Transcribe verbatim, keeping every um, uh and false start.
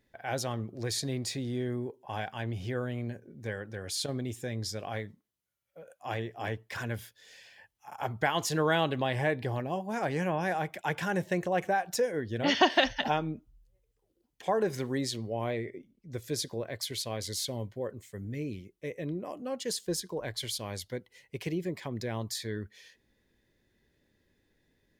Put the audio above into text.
As I'm listening to you, I, I'm hearing there there are so many things that I I I kind of I'm bouncing around in my head going, oh wow, you know, I I, I kind of think like that too, you know. Um, part of the reason why the physical exercise is so important for me, and not not just physical exercise, but it could even come down to